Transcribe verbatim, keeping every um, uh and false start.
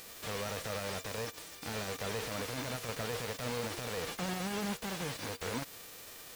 saludar a esta hora de la tarde a la alcaldesa María Franca Castro. Alcaldesa, ¿qué tal? Muy buenas tardes. Hola, muy buenas tardes. El problema